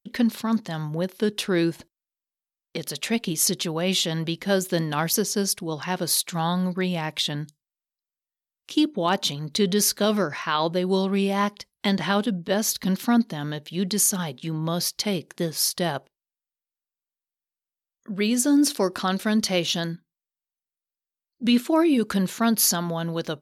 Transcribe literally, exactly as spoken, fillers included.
confront them with the truth. It's a tricky situation because the narcissist will have a strong reaction. Keep watching to discover how they will react and how to best confront them if you decide you must take this step. Reasons for confrontation. Before you confront someone with a